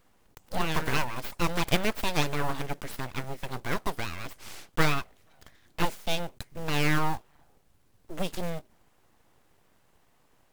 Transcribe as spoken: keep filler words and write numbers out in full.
coronavirus. And like, I'm not saying I know one hundred percent everything about the virus, but I think now we can